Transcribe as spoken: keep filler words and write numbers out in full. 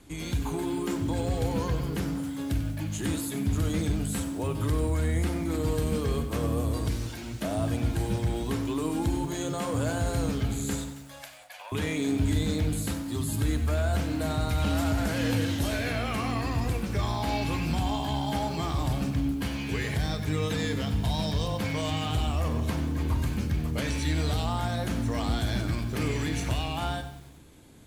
Equal born, chasing dreams while growing up, having all the globe in our hands, playing games till sleep at night. Well, gone the moment we have to live it all apart, wasting life trying to reach high.